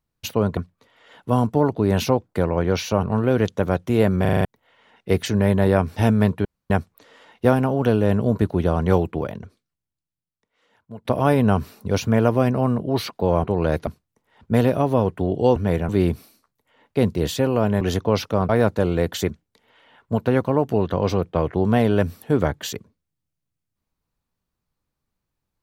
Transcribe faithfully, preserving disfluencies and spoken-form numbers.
vaan polkujen sokkeloa, jossa on löydettävä tiemme eksyneinä ja hämmentyneinä ja aina uudelleen umpikujaan joutuen. Mutta aina, jos meillä vain on uskoa tulleeta, meille avautuu meidän vii, kenties sellainen olisi koskaan ajatelleeksi, mutta joka lopulta osoittautuu meille hyväksi.